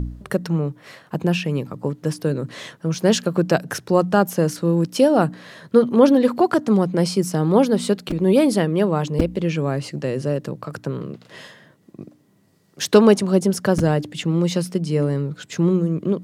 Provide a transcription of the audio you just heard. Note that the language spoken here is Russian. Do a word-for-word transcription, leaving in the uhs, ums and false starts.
к этому отношения какого-то достойного. Потому что, знаешь, какая-то эксплуатация своего тела, ну, можно легко к этому относиться, а можно все-таки, ну, я не знаю, мне важно, я переживаю всегда из-за этого, как там, что мы этим хотим сказать, почему мы сейчас это делаем, почему мы, ну,